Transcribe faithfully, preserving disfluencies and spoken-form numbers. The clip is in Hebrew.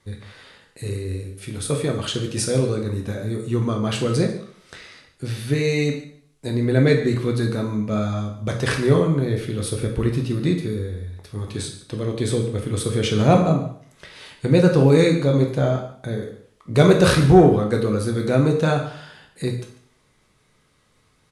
פילוסופיה, מחשבת ישראל, עוד רגע אני יאמר משהו על זה. ואני מלמד בעקבות זה גם בטכניון, פילוסופיה פוליטית יהודית, ותובנות יסוד בפילוסופיה של הרמב"ם. באמת אתה רואה גם את, ה, גם את החיבור הגדול הזה, וגם את ה... את